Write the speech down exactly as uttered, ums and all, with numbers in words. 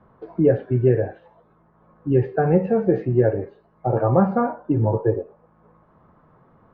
y aspilleras, y están hechas de sillares, argamasa y mortero.